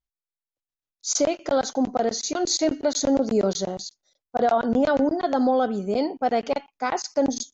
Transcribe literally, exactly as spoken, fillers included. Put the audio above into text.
Sé que les comparacions sempre són odioses, però n'hi ha una de molt evident per a aquest cas que ens